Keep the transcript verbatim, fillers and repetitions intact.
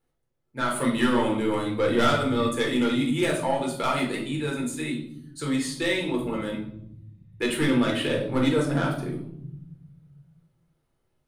not from your own doing, but you're out of the military. You know, you, he has all this value that he doesn't see. So he's staying with women that treat him like shit when he doesn't have to.